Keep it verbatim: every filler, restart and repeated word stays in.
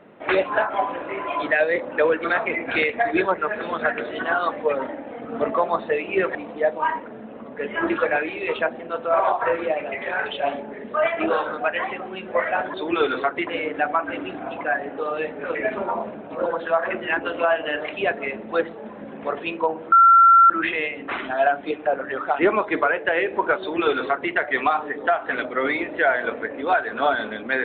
Fiesta, y la vez la última vez que, que estuvimos nos fuimos alucinados por, por cómo se vive, felicidad con, con que el público la vive, ya haciendo toda la previa de la ya, digo, me parece muy importante uno de los artistas, la parte mística de todo esto y, y cómo se va generando toda la energía que después por fin confluye en la gran fiesta de los riojanos. Digamos que para esta época es uno de los artistas que más estás en la provincia en los festivales, ¿no? En el mes de